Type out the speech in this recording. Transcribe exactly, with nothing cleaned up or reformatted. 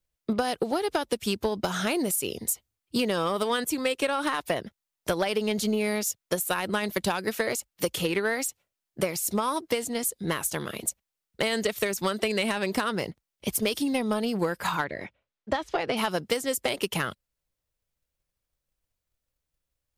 But what about the people behind the scenes? You know, the ones who make it all happen. The lighting engineers, the sideline photographers, the caterers. They're small business masterminds. And if there's one thing they have in common, it's making their money work harder. That's why they have a business bank account